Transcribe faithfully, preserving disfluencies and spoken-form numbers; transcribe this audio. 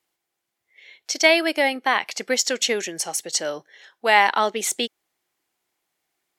Today we're going back to Bristol Children's Hospital, where I'll be speaking